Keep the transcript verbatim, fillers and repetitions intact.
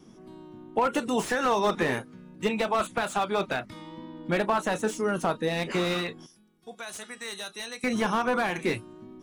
और जो दूसरे लोग होते हैं जिनके पास पैसा भी होता है, मेरे पास ऐसे स्टूडेंट्स आते हैं कि वो पैसे भी दे जाते हैं लेकिन यहाँ पे बैठ के